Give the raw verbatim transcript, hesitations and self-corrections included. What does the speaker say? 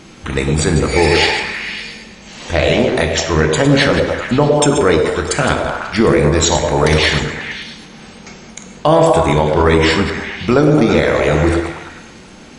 Lings in the bush. Pay extra attention not to break the tap during this operation. After the operation, blow the area with